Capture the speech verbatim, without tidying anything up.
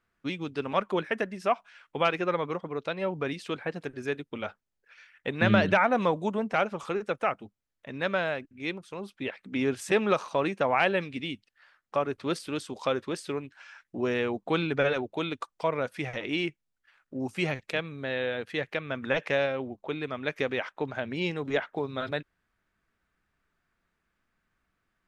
والدنمارك والحتت دي صح، وبعد كده لما بيروحوا بريطانيا وباريس والحتت اللي زي دي كلها. انما ده امم عالم موجود وانت عارف الخريطه بتاعته. انما جيم اوف ثرونز بيرسم لك خريطه وعالم جديد، قاره ويستروس وقاره ويسترون، و- وكل بلد وكل قاره فيها ايه، وفيها كم فيها كم مملكه، وكل مملكه بيحكمها مين، وبيحكم